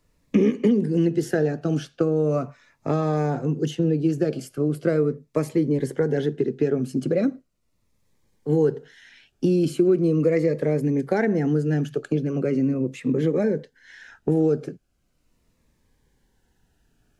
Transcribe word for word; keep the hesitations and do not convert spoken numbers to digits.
написали о том, что а, очень многие издательства устраивают последние распродажи перед первым сентября. Вот. И сегодня им грозят разными карами, а мы знаем, что книжные магазины, в общем, выживают. Вот.